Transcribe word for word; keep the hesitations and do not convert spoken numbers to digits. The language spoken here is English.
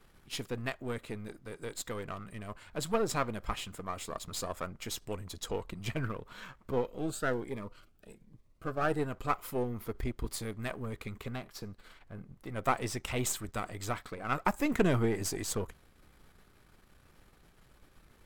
each of the networking that, that, that's going on, you know, as well as having a passion for martial arts myself and just wanting to talk in general, but also, you know, providing a platform for people to network and connect, and, and you know, that is a case with that exactly. And I, I think I know who it is that he's talking